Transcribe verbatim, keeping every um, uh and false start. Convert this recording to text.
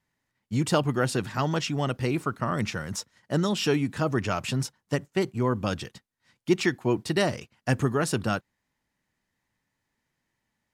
You tell Progressive how much you want to pay for car insurance, and they'll show you coverage options that fit your budget. Get your quote today at Progressive dot com.